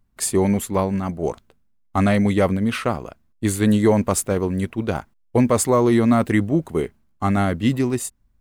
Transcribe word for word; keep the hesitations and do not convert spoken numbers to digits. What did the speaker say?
Ксион услал на борт. Она ему явно мешала. Из-за нее он поставил не туда. Он послал ее на три буквы, она обиделась